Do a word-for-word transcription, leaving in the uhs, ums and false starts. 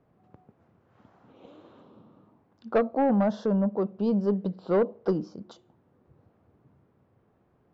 какую машину купить за пятьсот тысяч